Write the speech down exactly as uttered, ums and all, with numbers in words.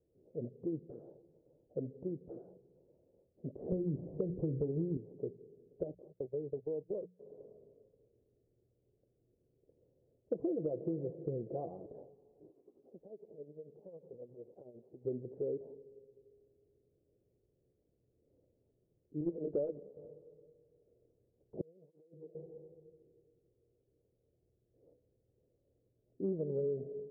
and deeper and deeper until you simply believe that that's the way the world works. The thing about Jesus being God is I can't even count the number of times he's been betrayed. Eve in the garden, Cain, even when